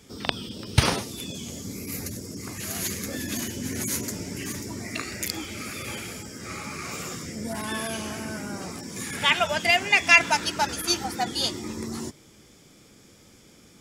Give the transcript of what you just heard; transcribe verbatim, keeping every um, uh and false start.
Carlos, voy a traer una carpa aquí para mis hijos también.